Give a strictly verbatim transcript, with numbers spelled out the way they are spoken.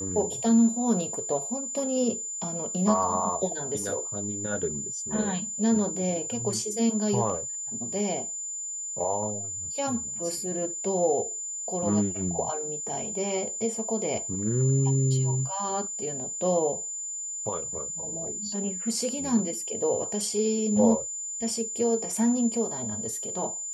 こううん。北の方に行くと、本当にあの田舎のああ、方なんですよ。田舎になるんですね。はい。なうので、結構ん。自然が豊はい。かなので、ああ、キャそうンプすなんですね。ると、ころうが結構ん。あるみたいで、で、そこでうキャンプしようーん。かっていうのと、はいはいはい。もういいですね。本当に不思議うん。なんですけど、私の、はい。私兄弟、さんにん兄弟なんですけど、